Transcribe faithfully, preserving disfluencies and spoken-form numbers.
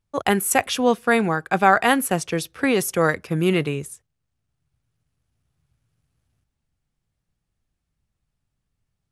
and sexual framework of our ancestors' prehistoric communities.